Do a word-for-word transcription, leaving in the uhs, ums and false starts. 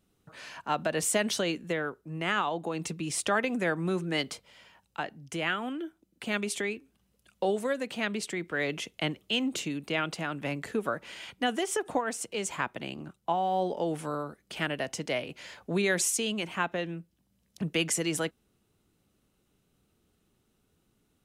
Uh, but essentially, they're now going to be starting their movement uh, down Cambie Street, over the Cambie Street Bridge, and into downtown Vancouver. Now, this, of course, is happening all over Canada today. We are seeing it happen in big cities like